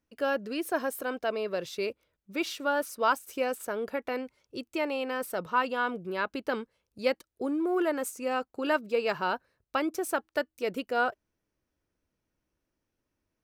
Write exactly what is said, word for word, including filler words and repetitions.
द्विसहस्रं तमे वर्षे विश्व स्वास्थ्य संघटन् इत्यनेन सभायां ज्ञापितं यत् उन्मूलनस्य कुलव्ययः पञ्चसप्तत्यधिक